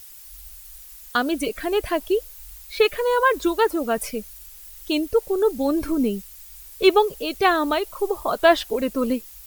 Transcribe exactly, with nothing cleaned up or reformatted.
আমি যেখানে থাকি সেখানে আমার যোগাযোগ আছে, কিন্তু কোনো বন্ধু নেই এবং এটা আমায় খুব হতাশ করে তোলে।